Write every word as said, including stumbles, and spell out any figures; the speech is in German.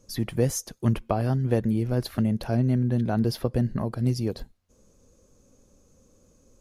Südwest und Bayern werden jeweils von den teilnehmenden Landesverbänden organisiert.